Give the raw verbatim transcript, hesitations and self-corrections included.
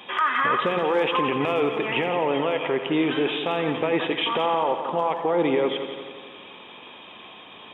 It's interesting to note that General Electric used this same basic style of clock radio